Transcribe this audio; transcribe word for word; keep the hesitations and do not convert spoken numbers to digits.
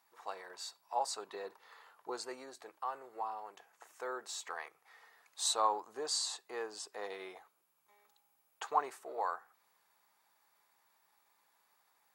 players also did was they used an unwound third string. So this is a twenty-four